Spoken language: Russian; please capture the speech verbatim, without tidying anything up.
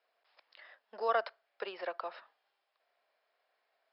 город призраков.